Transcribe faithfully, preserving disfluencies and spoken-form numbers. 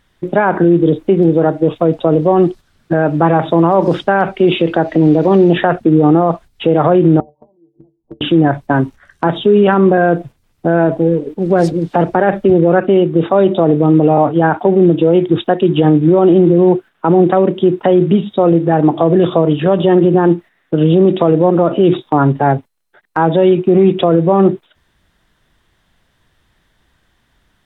ترک لیدر استیزم وزارت دفاع طالبان بر رسانه‌ها گفته است که شرکت کنندگان نشست ویانا چهره‌های ناکام هستند. از سوی هم سرپرست وزارت دفاع طالبان ملا یعقوب مجاهد گفته که جنگیان این گروه همانطور که طی بیست سال در مقابل خارجی‌ها جنگیدند رژیم طالبان را حفظ خواهند کرد. اعضای گروه طالبان